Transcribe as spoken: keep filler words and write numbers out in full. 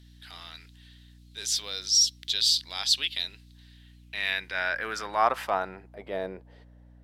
Con. This was just last weekend, and uh, it was a lot of fun. Again,